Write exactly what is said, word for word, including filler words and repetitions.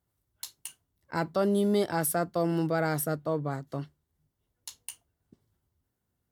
Atọ n'ime asatọ mụbara asatọ bụ atọ.